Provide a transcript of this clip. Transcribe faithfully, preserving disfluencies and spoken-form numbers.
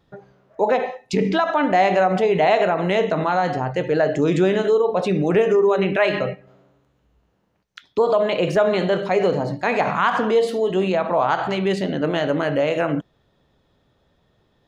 okay जेटला पण diagram है diagram ने तमारा जाते पहला जोई जोईने दौरो पछी मोढे दौरवानी ट्राय करो तो तमने एक्जाम नी अंदर फायदो थशे कारण के हाथ बेसवो जोईए आपणो हाथ नहीं बेसे ने तमे तमारा डायग्राम